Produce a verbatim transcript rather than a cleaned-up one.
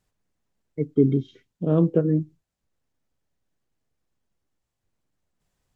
É que delícia. Amo também.